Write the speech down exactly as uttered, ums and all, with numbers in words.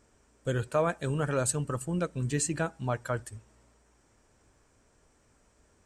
Pero estaba en una relación profunda con Jessica McCarthy.